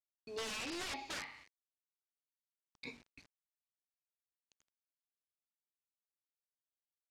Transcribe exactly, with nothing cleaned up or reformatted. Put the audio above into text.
年夜饭。